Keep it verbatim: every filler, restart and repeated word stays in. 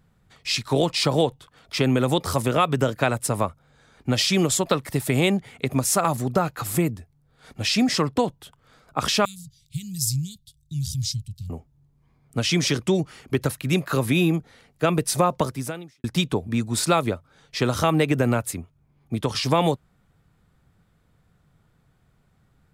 שיכורות שרות כשהן מלוות חברה בדרכה לצבא. נשים נושאות על כתפיהן את מסע העבודה הכבד. נשים שולטות. עכשיו הן מזינות ומחמשות אותנו. נשים שירתו בתפקידים קרביים גם בצבא הפרטיזנים של טיטו ביוגוסלביה, שלחם נגד הנאצים. מתוך שבע מאות